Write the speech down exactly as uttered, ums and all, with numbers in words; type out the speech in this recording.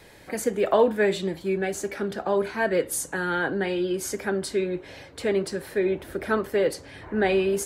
Like I said, the old version of you may succumb to old habits, uh, may succumb to turning to food for comfort, may